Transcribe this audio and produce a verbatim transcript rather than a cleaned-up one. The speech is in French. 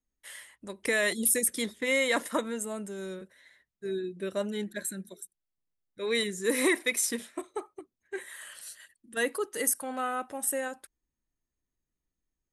Donc, euh, il sait ce qu'il fait, il n'y a pas besoin de, de, de ramener une personne pour ça. Oui, effectivement. Bah écoute, est-ce qu'on a pensé à tout?